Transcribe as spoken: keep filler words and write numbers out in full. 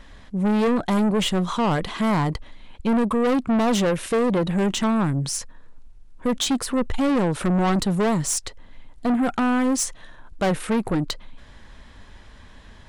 Real anguish of heart had, in a great measure, faded her charms. Her cheeks were pale from want of rest, and her eyes, by frequent